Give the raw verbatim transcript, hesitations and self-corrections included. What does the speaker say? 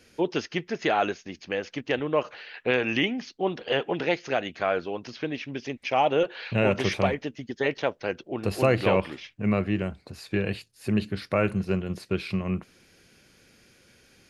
Gut, das gibt es ja alles nichts mehr. Es gibt ja nur noch äh, links und, äh, und rechtsradikal so. Und das finde ich ein bisschen schade. Ja, ja, Und das total. spaltet die Gesellschaft halt un Das sage ich auch unglaublich. immer wieder, dass wir echt ziemlich gespalten sind inzwischen und